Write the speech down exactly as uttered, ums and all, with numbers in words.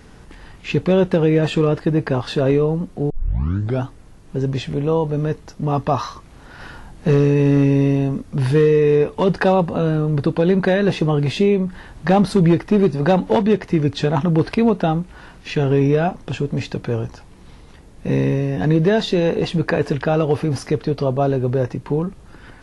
שיפר את הראייה שלו עד כדי כך שהיום הוא גא, וזה בשבילו באמת מהפך. ועוד כמה מטופלים כאלה שמרגישים גם סובייקטיבית וגם אובייקטיבית, שאנחנו בודקים אותם, שהראייה פשוט משתפרת. אני יודע שיש אצל קהל הרופאים סקפטיות רבה לגבי הטיפול,